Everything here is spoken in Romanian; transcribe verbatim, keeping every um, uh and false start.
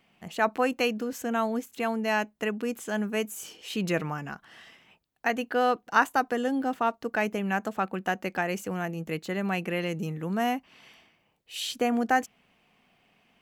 Și apoi te-ai dus în Austria, unde a trebuit să înveți și germana. Adică asta pe lângă faptul că ai terminat o facultate care este una dintre cele mai grele din lume și te-ai mutat.